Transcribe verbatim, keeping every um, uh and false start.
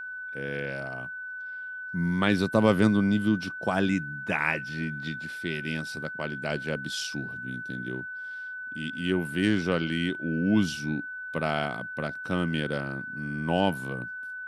É, mas eu tava vendo o nível de qualidade, de diferença da qualidade é absurdo, entendeu? E, e eu vejo ali o uso para para câmera nova.